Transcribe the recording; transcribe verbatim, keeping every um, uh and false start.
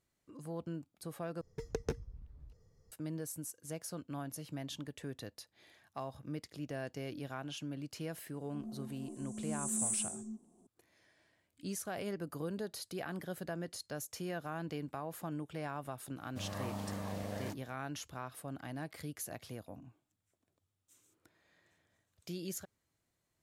wurden zufolge mindestens sechsundneunzig Menschen getötet, auch Mitglieder der iranischen Militärführung sowie Nuklearforscher. Israel begründet die Angriffe damit, dass Teheran den Bau von Nuklearwaffen anstrebt. Der Iran sprach von einer Kriegserklärung. Die Israel